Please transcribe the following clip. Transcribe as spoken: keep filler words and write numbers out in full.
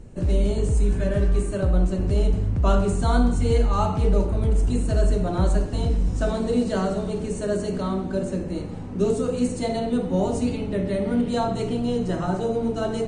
Seafarer किस तरह बन सकते हैं, पाकिस्तान से आप ये डॉक्यूमेंट्स किस तरह से बना सकते हैं, समंदरी जहाज़ों में किस तरह से काम कर सकते हैं। दोस्तों इस चैनल में बहुत सी इंटरटेनमेंट भी आप देखेंगे जहाज़ों के मुतालिक,